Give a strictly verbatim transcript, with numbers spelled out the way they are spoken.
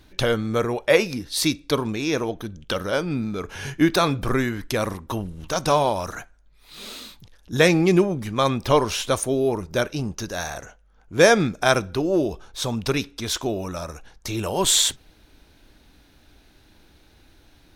tömmer och ej sitter mer och drömmer, utan brukar goda dagar. Länge nog man törsta får där intet är. Vem är då som dricker skålar till oss?